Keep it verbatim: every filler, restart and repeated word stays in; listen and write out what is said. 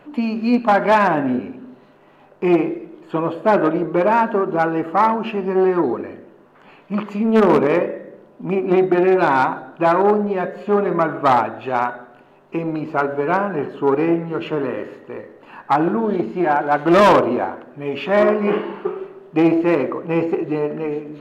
tutti i pagani e sono stato liberato dalle fauci del leone. Il Signore mi libererà da ogni azione malvagia e mi salverà nel suo regno celeste. A Lui sia la gloria nei cieli dei secoli, nei, nei, nei,